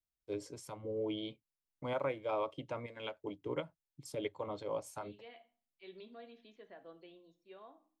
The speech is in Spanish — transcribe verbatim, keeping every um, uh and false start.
Entonces está muy, muy arraigado aquí también en la cultura, se le conoce bastante. Sigue el mismo edificio, o sea, donde inició